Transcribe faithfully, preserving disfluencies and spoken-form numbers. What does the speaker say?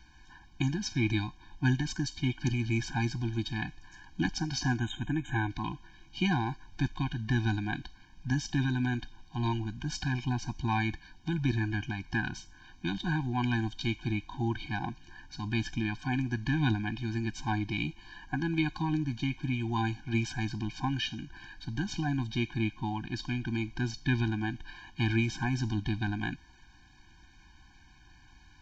In this video, we'll discuss jQuery resizable widget. Let's understand this with an example. Here, we've got a div element. This div element, along with this style class applied, will be rendered like this. We also have one line of jQuery code here. So basically, we are finding the div element using its I D, and then we are calling the jQuery U I resizable function. So this line of jQuery code is going to make this div element a resizable div element.